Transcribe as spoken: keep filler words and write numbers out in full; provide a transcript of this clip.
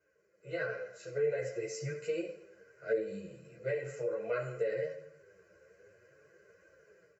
Yeah, it's a very nice place. U K, I went for a month there.